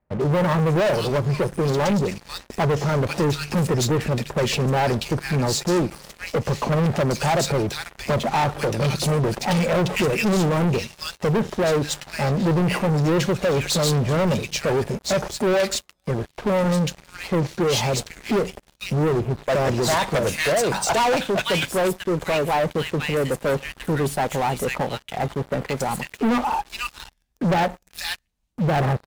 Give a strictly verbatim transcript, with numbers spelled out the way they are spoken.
It went on the road. It wasn't just in London. By the time the first printed edition of the play came out in sixteen oh three, it proclaimed from the title page, went to Oxford, went to Cambridge, and elsewhere in London. So this play, um, within twenty years or so, was playing in Germany. So it was an export, it was touring, Shakespeare had hit really his bad with the play. Why is this the breakthrough play? Why is this considered the first truly psychological existential drama? You know, that, that has